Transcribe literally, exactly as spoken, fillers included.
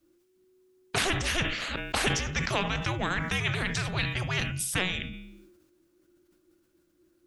I did the comment the word thing and her just went, it went insane.